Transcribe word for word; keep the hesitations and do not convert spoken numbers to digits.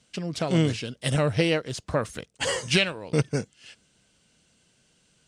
national television, mm. and her hair is perfect, generally.